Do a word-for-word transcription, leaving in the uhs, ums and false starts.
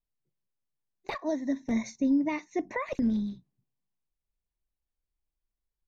That was the first thing that surprised me.